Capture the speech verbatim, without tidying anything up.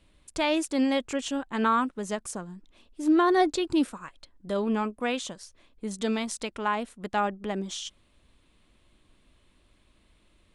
His taste in literature and art was excellent, his manner dignified, though not gracious, his domestic life without blemish.